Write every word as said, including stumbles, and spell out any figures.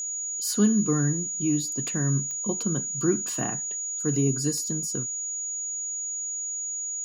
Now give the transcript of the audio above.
Swinburne used the term "ultimate brute fact" for the existence of